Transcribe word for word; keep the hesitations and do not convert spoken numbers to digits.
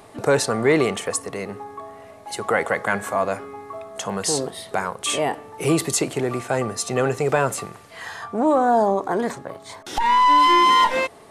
The person I'm really interested in is your great-great-grandfather, Thomas, Thomas Bouch. Yeah. He's particularly famous. Do you know anything about him? Well, a little bit.